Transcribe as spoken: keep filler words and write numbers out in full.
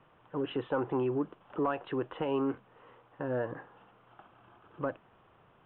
which is something you would like to attain, uh, but